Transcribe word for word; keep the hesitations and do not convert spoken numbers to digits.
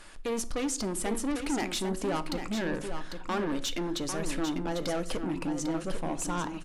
It is placed in sensitive connection with the optic nerve, on which images are thrown by the delicate mechanism of the false eye.